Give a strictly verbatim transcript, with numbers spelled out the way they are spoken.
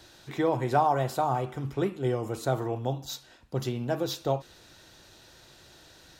secure his R S I completely over several months, but he never stopped